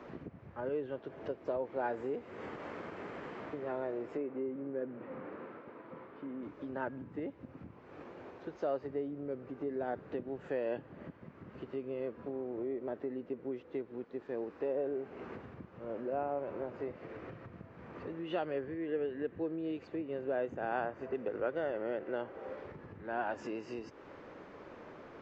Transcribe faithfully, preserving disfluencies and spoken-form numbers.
A raison tout tout ça au crasé. C'est des immeubles qui inhabités. Tout ça c'est des immeubles qui étaient là pour faire qui étaient pour maternité projetée pour te faire hôtel. Là maintenant c'est c'est du jamais vu. Les premières expériences là ça c'était belle bagarre mais maintenant là c'est c'est